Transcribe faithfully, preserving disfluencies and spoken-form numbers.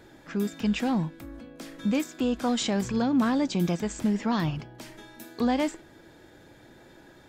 Cruise control. This vehicle shows low mileage and has a smooth ride. Let us